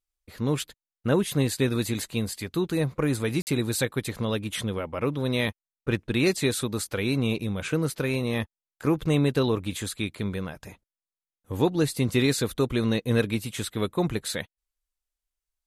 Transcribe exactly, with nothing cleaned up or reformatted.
их нужд научно-исследовательские институты, производители высокотехнологичного оборудования, предприятия судостроения и машиностроения, крупные металлургические комбинаты. В область интересов топливно-энергетического комплекса